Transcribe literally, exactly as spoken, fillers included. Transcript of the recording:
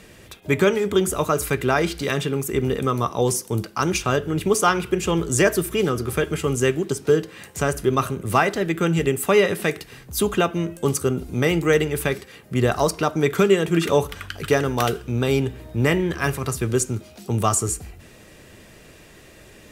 Wir können übrigens auch als Vergleich die Einstellungsebene immer mal aus- und anschalten und ich muss sagen, ich bin schon sehr zufrieden, also gefällt mir schon sehr gut das Bild. Das heißt, wir machen weiter, wir können hier den Feuereffekt zuklappen, unseren Main Grading Effekt wieder ausklappen. Wir können ihn natürlich auch gerne mal Main nennen, einfach, dass wir wissen, um was es geht.